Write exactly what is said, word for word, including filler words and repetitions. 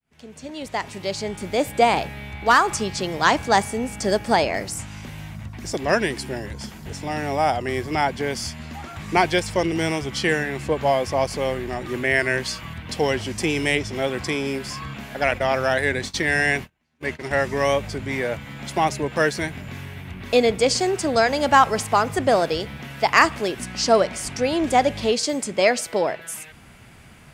Continues that tradition to this day while teaching life lessons to the players. It's a learning experience. It's learning a lot. I mean, it's not just not just fundamentals of cheering and football. It's also, you know, your manners towards your teammates and other teams. I got a daughter right here that's cheering, making her grow up to be a responsible person. In addition to learning about responsibility, the athletes show extreme dedication to their sports.